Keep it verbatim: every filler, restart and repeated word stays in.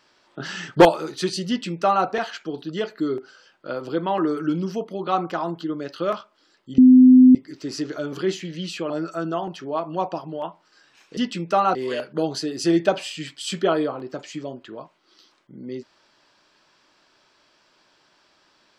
Bon, ceci dit, tu me tends la perche pour te dire que euh, vraiment le, le nouveau programme quarante kilomètres heure, c'est un vrai suivi sur un, un an, tu vois, mois par mois. Et tu me tends la et, euh, bon, c'est l'étape su supérieure, l'étape suivante, tu vois. Mais